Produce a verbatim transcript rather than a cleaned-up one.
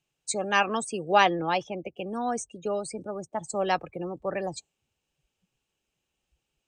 Relacionarnos igual, ¿no? Hay gente que no, es que yo siempre voy a estar sola porque no me puedo relacio